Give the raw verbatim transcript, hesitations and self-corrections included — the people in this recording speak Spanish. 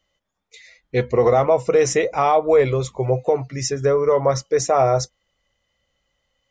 El programa ofrece a abuelos como cómplices de bromas pesadas